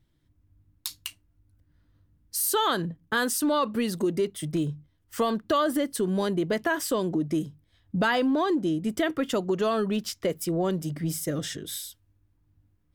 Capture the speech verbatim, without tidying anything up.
Sun and small breeze go dey today. From Thursday to Monday, better sun go dey. By Monday, the temperature go don reach thirty-one degrees Celsius.